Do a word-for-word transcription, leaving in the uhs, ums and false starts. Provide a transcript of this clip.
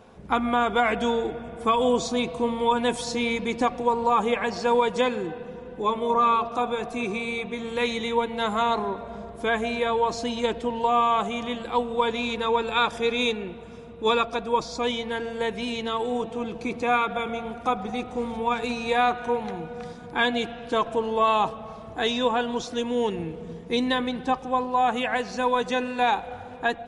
أما بعد، فأوصيكم ونفسي بتقوى الله عز وجل ومراقبته بالليل والنهار، فهي وصية الله للأولين والآخرين. ولقد وصينا الذين أوتوا الكتاب من قبلكم وإياكم أن اتقوا الله. أيها المسلمون، إن من تقوى الله عز وجل